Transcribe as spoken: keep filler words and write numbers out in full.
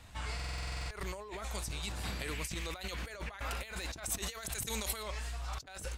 no lo va a conseguir. Aero consiguiendo daño, pero back air de Chaz se lleva este segundo juego. Chaz